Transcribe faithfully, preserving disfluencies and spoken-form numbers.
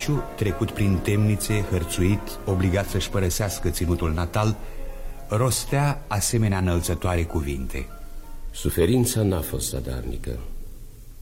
trecut prin temnițe, hărțuit, obligat să-și părăsească ținutul natal, rostea asemenea înălțătoare cuvinte. Suferința n-a fost zadarnică.